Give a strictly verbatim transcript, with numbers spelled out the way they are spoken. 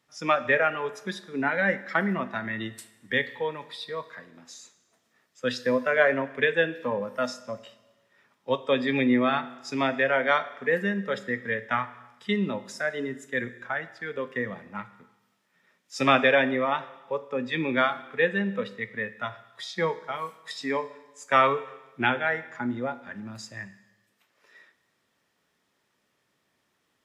スマデラの美しく長い髪のために別光の櫛を買います。そしてお互いのプレゼントを渡すとき、夫ジムには妻デラがプレゼントしてくれた金の鎖につける懐中時計はなく、妻デラには夫ジムがプレゼントしてくれた櫛を買う、櫛を使う長い髪はありません。